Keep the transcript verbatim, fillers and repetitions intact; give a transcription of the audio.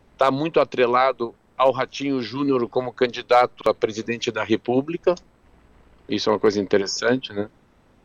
está muito atrelado ao Ratinho Júnior como candidato a presidente da República. Isso é uma coisa interessante, né?